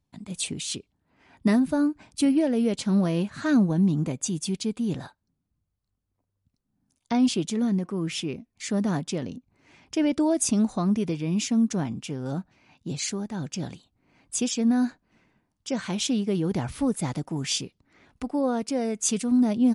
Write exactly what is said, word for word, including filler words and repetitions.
的趋势，南方就越来越成为汉文明的寄居之地了。安史之乱的故事说到这里，这位多情皇帝的人生转折也说到这里。其实呢，这还是一个有点复杂的故事，不过这其中呢蕴